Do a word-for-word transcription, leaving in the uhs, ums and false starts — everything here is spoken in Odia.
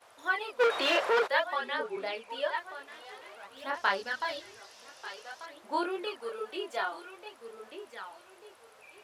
ଭଉଣୀ ଗୋଟିଏ ଓଦା କନା ଗୁଡ଼ାଇ ଦିଅ, ରକ୍ଷା ପାଇବା ପାଇଁ ଗୁରୁଣ୍ଡି ଗୁରୁଣ୍ଡି ଯାଅ।